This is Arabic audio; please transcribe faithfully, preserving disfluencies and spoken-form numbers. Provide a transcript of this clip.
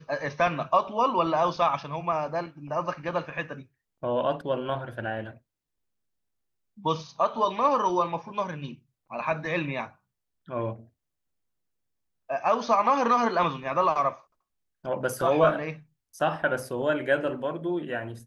استنى، اطول ولا اوسع؟ عشان هما ده اللي قصدك الجدل في الحته دي. هو أطول نهر في العالم. بص، اطول نهر هو المفروض نهر النيل على حد علمي يعني. اه. اوسع نهر نهر الامازون، يعني ده اللي اعرفه. هو- بس صح ولا هو ايه؟ صح، بس هو الجدل برضو يعني